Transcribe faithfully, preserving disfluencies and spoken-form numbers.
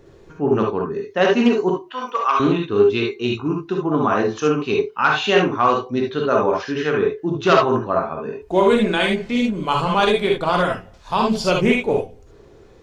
পূর্ণ করবে। তাই তিনি অত্যন্ত আনন্দিত যে এই গুরুত্বপূর্ণ মাইলস্টোনকে आसियान भारत मित्रता वर्ष हिसेबे उद्यापन करा होबे। कोविड नाइनटीन महामारी के कारण हम सभी को